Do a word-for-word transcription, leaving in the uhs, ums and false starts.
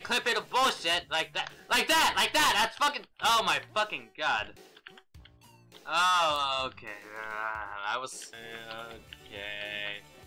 clip it of bullshit like that, like that, like that. That's fucking. Oh my fucking god. Oh, okay. Uh, I was okay.